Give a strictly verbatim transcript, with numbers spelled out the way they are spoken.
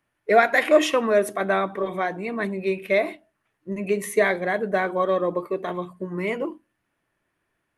Eu até que eu chamo eles para dar uma provadinha, mas ninguém quer. Ninguém se agrada da gororoba que eu estava comendo.